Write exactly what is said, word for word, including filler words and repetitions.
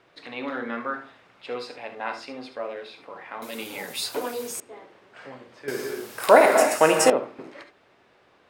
Can anyone remember? Joseph had not seen his brothers for how many years? twenty-seven. twenty-two. Correct, twenty-two.